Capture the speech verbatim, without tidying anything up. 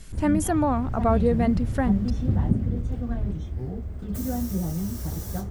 Tell me some more about your inventive friend.